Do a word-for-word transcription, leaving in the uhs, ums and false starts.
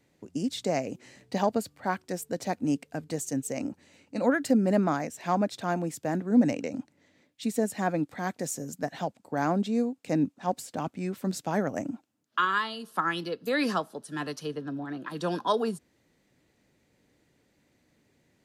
each day to help us practice the technique of distancing in order to minimize how much time we spend ruminating. She says having practices that help ground you can help stop you from spiraling. I find it very helpful to meditate in the morning. I don't always